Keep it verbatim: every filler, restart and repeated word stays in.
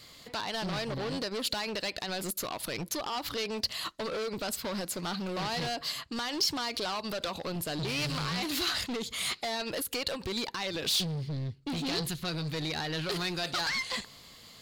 bei einer neuen mhm. Runde. Wir steigen direkt ein, weil es ist zu aufregend. Zu aufregend, um irgendwas vorher zu machen. Leute, manchmal glauben wir doch unser Leben einfach nicht. Ähm, es geht um Billie Eilish. Mhm. Die ganze Folge um Billie Eilish. Oh mein Gott, ja.